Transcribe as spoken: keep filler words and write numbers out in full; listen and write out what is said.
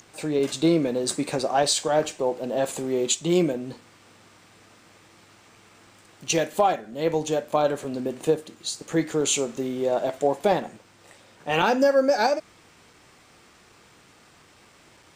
three H Demon is because I scratch built an F three H Demon jet fighter, naval jet fighter from the mid fifties, the precursor of the uh, F four Phantom. And I've never met, I haven't